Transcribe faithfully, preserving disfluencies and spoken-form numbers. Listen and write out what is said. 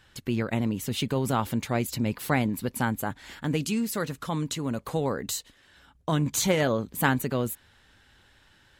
to be your enemy. So she goes off and tries to make friends with Sansa. And they do sort of come to an accord until Sansa goes,